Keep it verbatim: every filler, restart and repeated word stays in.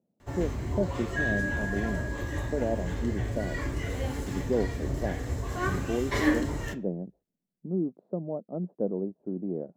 Put, press his hand on the arm, spread out on either side. The jolt is fast, and the boys dance, move somewhat unsteadily through the air.